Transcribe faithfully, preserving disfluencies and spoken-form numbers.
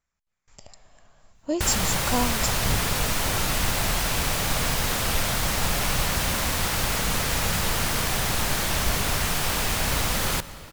выйти из аккаунта.